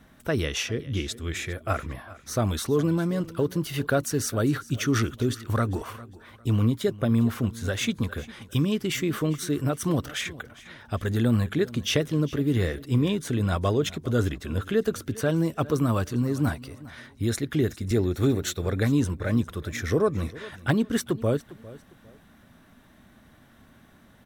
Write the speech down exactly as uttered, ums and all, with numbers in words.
Настоящая действующая армия. Самый сложный момент — аутентификация своих и чужих, то есть врагов. Иммунитет, помимо функций защитника, имеет еще и функции надсмотрщика. Определенные клетки тщательно проверяют, имеются ли на оболочке подозрительных клеток специальные опознавательные знаки. Если клетки делают вывод, что в организм проник кто-то чужеродный, они приступают